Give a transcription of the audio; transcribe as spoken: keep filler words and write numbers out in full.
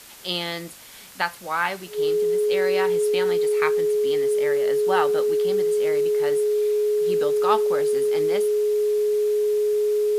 And that's why we came to this area. His family just happened to be in this area as well, but we came to this area because he builds golf courses, and this